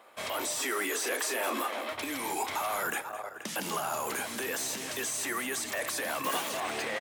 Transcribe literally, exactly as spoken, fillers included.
On Sirius X M, new, hard, and loud. This is Sirius X M.